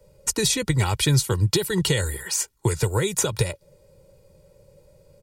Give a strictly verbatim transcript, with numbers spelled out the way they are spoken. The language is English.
to shipping options from different carriers with rates up to